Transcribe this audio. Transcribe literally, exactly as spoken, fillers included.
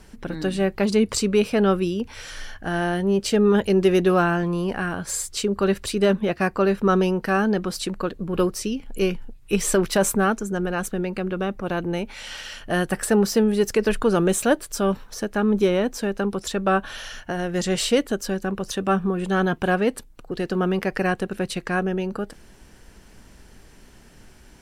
protože hmm. každý příběh je nový, ničím individuální a s čímkoliv přijde jakákoliv maminka nebo s čímkoliv budoucí i i současná, to znamená s miminkem do mé poradny, tak se musím vždycky trošku zamyslet, co se tam děje, co je tam potřeba vyřešit, co je tam potřeba možná napravit, pokud je to maminka, která teprve čeká miminko.